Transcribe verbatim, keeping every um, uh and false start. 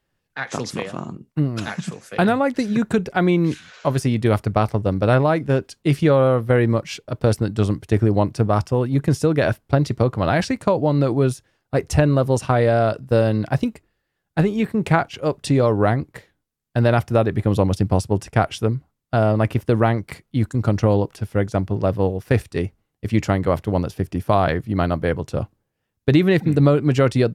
Actual That's fear. Not fun. Mm. Actual fear. And I like that you could, I mean, obviously you do have to battle them, but I like that if you're very much a person that doesn't particularly want to battle, you can still get plenty of Pokemon. I actually caught one that was like ten levels higher than, I think, I think you can catch up to your rank, and then after that it becomes almost impossible to catch them. Uh, like if the rank you can control up to, for example, level fifty, if you try and go after one that's fifty-five, you might not be able to. But even if the majority of